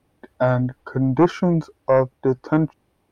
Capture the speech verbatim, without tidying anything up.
and conditions of detention.